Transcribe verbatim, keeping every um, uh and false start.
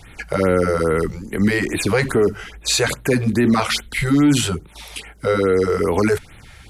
Euh, mais c'est vrai que certaines démarches pieuses euh, relèvent